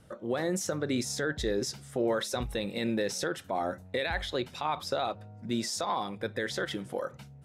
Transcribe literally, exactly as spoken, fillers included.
When somebody searches for something in this search bar, it actually pops up the song that they're searching for.